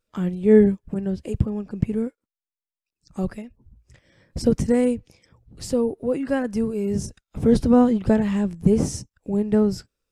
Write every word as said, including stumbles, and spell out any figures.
on your Windows eight point one computer. Okay, so today, so what you gotta do is, first of all, you gotta have this Windows